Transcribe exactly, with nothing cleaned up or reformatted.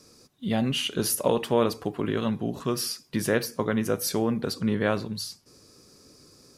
Jansch ist Autor des populären Buches "Die Selbstorganisation des Universums".